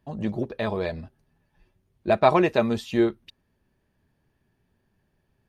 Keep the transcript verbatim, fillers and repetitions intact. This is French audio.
du groupe R E M. La parole est à Monsieur